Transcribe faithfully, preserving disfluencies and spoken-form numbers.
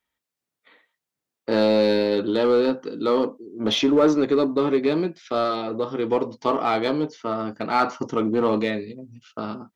آه، اللعبة ديت اللي هو بشيل وزن كده بظهري جامد، فظهري برضه طرقع جامد، فكان قاعد فترة كبيرة وجعني يعني.